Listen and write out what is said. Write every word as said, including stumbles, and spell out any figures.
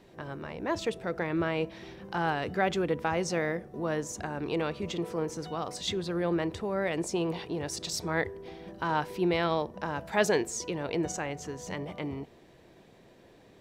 Uh, my master's program, my uh, graduate advisor was, um, you know, a huge influence as well. So she was a real mentor, and seeing, you know, such a smart uh, female uh, presence, you know, in the sciences and, and